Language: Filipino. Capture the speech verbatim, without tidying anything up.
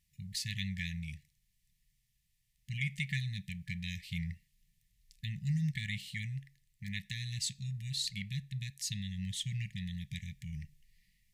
ug Sarangani. Politikal nga pagkabahin. Ang unom ka rehiyon nga natala sa ubos gibat-bat sa mga musunod nga mga parapon.